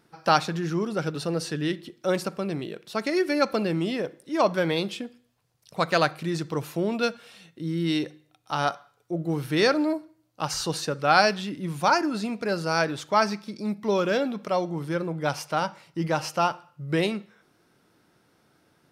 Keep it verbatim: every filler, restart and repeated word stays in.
taxa de juros, a redução da Selic, antes da pandemia. Só que aí veio a pandemia e, obviamente, com aquela crise profunda e a, o governo, a sociedade e vários empresários quase que implorando para o governo gastar e gastar bem